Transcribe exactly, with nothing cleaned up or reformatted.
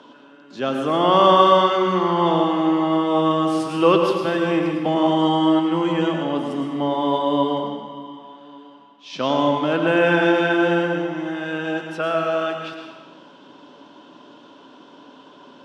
جزاست لطف این بانوی عظما، شامل تک